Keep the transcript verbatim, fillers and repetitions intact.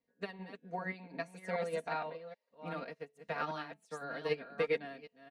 than worrying necessarily about, you know, if it's balanced or are they, they going to